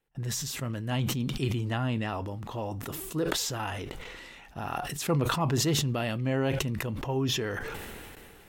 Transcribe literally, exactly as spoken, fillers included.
And this is from a nineteen eighty-nine album called The Flip Side. Uh, it's from a composition by American composer